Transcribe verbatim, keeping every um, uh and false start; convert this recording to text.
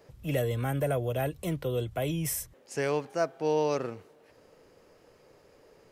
y la demanda laboral en todo el país. Se opta por